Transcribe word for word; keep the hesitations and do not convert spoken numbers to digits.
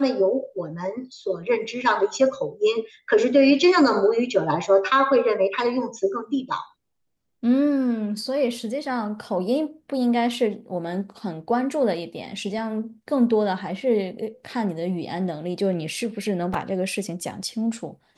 们有我们所认知上的一些口音，可是对于真正的母语者来说，他会认为他的用词更地道。嗯，所以实际上口音不应该是我们很关注的一点，实际上更多的还是看你的语言能力，就是你是不是能把这个事情讲清楚。